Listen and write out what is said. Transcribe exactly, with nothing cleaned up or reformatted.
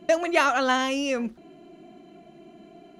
เรื่องมันยาวอะไร